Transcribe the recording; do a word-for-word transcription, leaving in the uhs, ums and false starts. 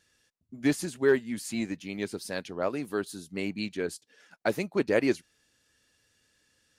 this is where you see the genius of Santarelli versus maybe just, I think Guidetti is